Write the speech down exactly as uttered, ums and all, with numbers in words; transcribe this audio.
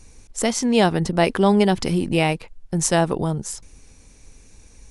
Set in the oven to bake long enough to heat the egg, and serve at once.